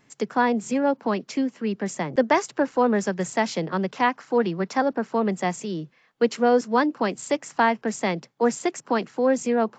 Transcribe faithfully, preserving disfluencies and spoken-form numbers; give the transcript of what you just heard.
declined zero point two three percent. The best performers of the session on the C A C forty were Teleperformance S E, which rose one point six five percent or six point four zero